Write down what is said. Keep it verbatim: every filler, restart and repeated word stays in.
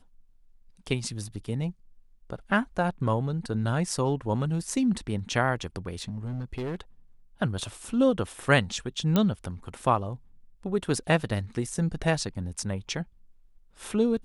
Katie was beginning, but at that moment a nice old woman who seemed to be in charge of the waiting room appeared, and with a flood of French which none of them could follow, but which was evidently sympathetic in its nature, flew at